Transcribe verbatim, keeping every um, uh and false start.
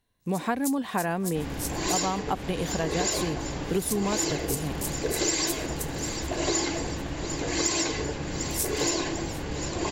محرم الحرام میں عوام اپنے اخراجات سے رسومات کرتے ہیں۔